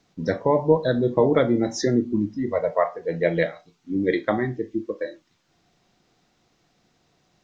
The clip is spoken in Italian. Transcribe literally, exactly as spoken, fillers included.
Giacobbo ebbe paura di un'azione punitiva da parte degli alleati, numericamente più potenti.